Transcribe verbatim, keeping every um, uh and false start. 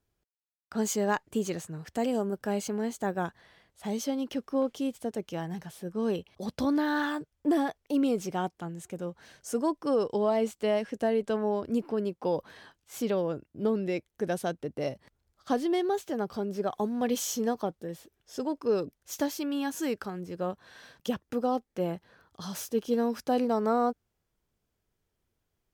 今週はティージロスのお二人をお迎えしましたが、最初に曲を聴いてた時はなんかすごい大人なイメージがあったんですけど、すごくお会いしてふたりともニコニコ白を飲んでくださってて、初めましてな感じがあんまりしなかったです。すごく親しみやすい感じが、ギャップがあって、あ、素敵なお二人だな。